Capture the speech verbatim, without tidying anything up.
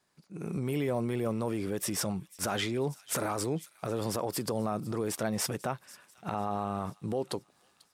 milión, milión nových vecí som zažil zrazu a zrazu som sa ocitol na druhej strane sveta a bol to